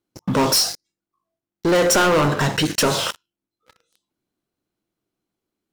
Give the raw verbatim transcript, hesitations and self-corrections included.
but later on I picked up.